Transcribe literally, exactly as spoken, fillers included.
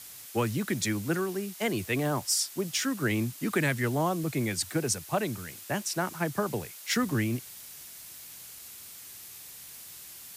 well, you can do literally anything else. With TruGreen, you can have your lawn looking as good as a putting green. That's not hyperbole. TruGreen